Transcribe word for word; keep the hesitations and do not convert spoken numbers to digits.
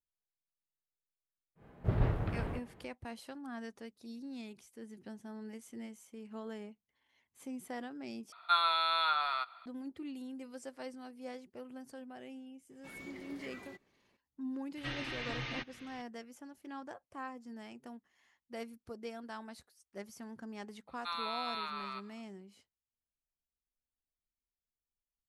Eu, eu fiquei apaixonada, eu tô aqui em êxtase pensando nesse, nesse rolê. Sinceramente, Ah, tudo muito lindo e você faz uma viagem pelos Lençóis Maranhenses, assim, de um jeito muito divertido. Agora eu tava pensando, é, deve ser no final da tarde, né? Então deve poder andar umas. Deve ser uma caminhada de quatro horas, mais ou ah. menos.